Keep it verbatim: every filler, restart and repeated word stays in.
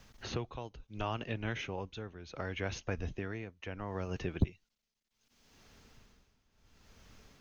So-called non-inertial observers are addressed by the theory of general relativity.